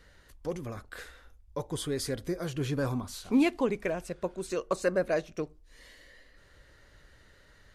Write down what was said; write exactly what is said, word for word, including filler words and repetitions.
Podvlak. Okusuje si rty až do živého masa. Několikrát se pokusil o sebevraždu.